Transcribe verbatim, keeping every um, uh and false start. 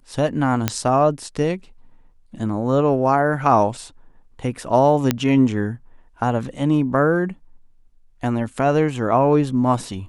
Setting on a solid stick in a little wire house takes all the ginger out of any bird, and their feathers are always mussy.